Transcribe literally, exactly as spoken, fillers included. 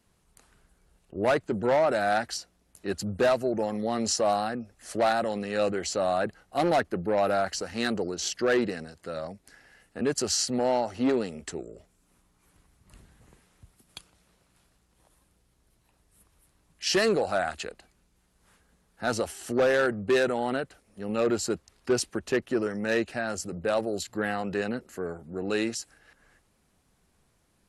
Like the broad axe, it's beveled on one side, flat on the other side. Unlike the broad axe, the handle is straight in it though, and it's a small hewing tool. Shingle hatchet has a flared bit on it. You'll notice that this particular make has the bevels ground in it for release.